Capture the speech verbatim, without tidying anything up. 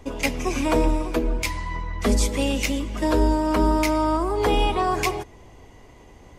तक है तुझ पे ही तो